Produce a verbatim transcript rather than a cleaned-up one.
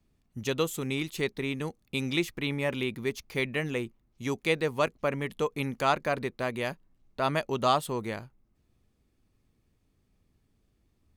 ਜਦੋਂ ਸੁਨੀਲ ਛੇਤਰੀ ਨੂੰ English premier league ਵਿੱਚ ਖੇਡਣ ਲਈ ਯੂਕੇ ਦੇ ਵਰਕ ਪਰਮਿਟ ਤੋਂ ਇਨਕਾਰ ਕਰ ਦਿੱਤਾ ਗਿਆ ਤਾਂ ਮੈਂ ਉਦਾਸ ਹੋ ਗਿਆ।